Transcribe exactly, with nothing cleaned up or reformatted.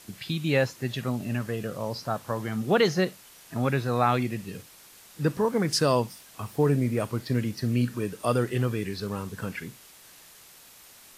the P D S Digital Innovator All-Stop Program. What is it, and what does it allow you to do? The program itself afforded me the opportunity to meet with other innovators around the country.